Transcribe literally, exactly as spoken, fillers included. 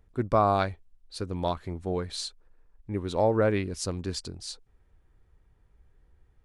"Goodbye," said the mocking voice, and it was already at some distance.